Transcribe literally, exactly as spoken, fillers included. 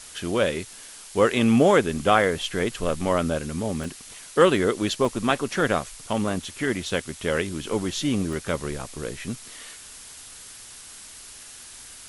Wei, were in more than dire straits. We'll have more on that in a moment. Earlier, we spoke with Michael Chertoff, Homeland Security Secretary, who's overseeing the recovery operation.